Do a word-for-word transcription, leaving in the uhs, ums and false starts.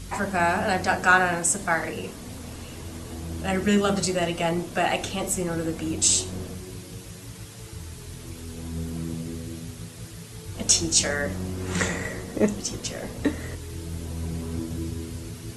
Africa, and I've gone on a safari. And I'd really love to do that again, but I can't say no to the beach. A teacher. A teacher.